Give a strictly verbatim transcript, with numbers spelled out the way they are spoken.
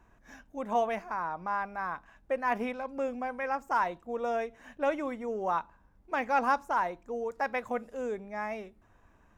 กูโทรไปหามันอ่ะเป็นอาทิตย์แล้วมึงมันไม่รับสายกูเลยแล้วอยู่ๆอ่ะมันก็รับสายกูแต่เป็นคนอื่นไง